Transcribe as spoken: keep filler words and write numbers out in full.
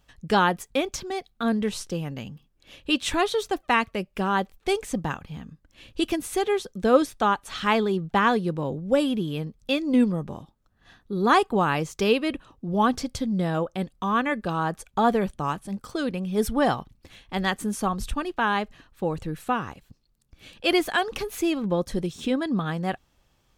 God's intimate understanding. He treasures the fact that God thinks about him. He considers those thoughts highly valuable, weighty, and innumerable. Likewise, David wanted to know and honor God's other thoughts, including his will. And that's in Psalms twenty-five, four through five. It is inconceivable to the human mind that